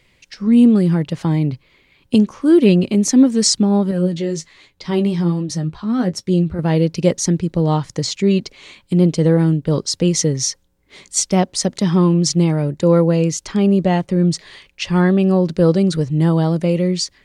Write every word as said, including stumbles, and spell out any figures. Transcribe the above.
extremely hard to find, including in some of the small villages, tiny homes and pods being provided to get some people off the street and into their own built spaces. Steps up to homes, narrow doorways, tiny bathrooms, charming old buildings with no elevators.